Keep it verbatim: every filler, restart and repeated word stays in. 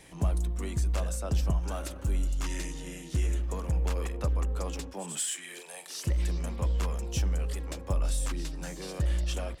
Max de bruit, c'est dans la salle, j'fais un max de bruit, yeah, yeah, yeah. Oh mon boy, t'as pas le cardio pour me suivre, nigga. T'es même pas bonne, tu mérites même pas la suite, nigga.